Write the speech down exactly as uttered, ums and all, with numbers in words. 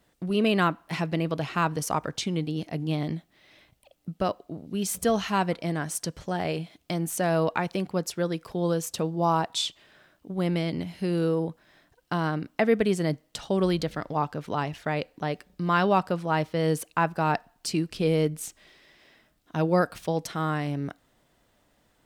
we may not have been able to have this opportunity again, but we still have it in us to play. And so I think what's really cool is to watch women who, um, everybody's in a totally different walk of life, right? Like my walk of life is I've got two kids, I work full time,